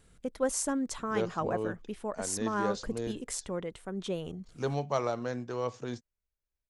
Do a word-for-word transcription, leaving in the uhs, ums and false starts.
It was some time, however, before a smile could be extorted from Jane.